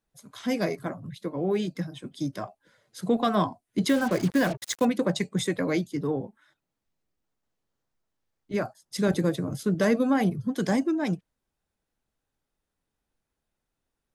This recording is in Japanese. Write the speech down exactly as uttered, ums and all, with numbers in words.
その海外からの人が多いって話を聞いた。そこかな。一応なんか行くなら口コミとかチェックしといた方がいいけど、いや、違う違う違う。それだいぶ前に、ほんとだいぶ前に